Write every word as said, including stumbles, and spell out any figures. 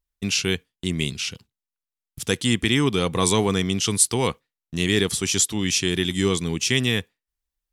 меньше и меньше. В такие периоды образованное меньшинство, не веря в существующее религиозное учение,